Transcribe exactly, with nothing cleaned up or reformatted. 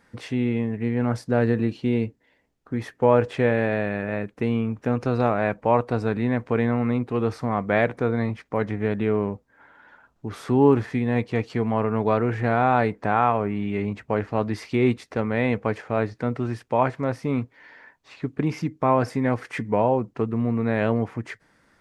A gente vive numa cidade ali que, que o esporte é, tem tantas é, portas ali, né? Porém, não, nem todas são abertas, né? A gente pode ver ali o, o surf, né? Que aqui eu moro no Guarujá e tal. E a gente pode falar do skate também, pode falar de tantos esportes, mas assim, acho que o principal, assim, né? É o futebol. Todo mundo, né, ama o futebol.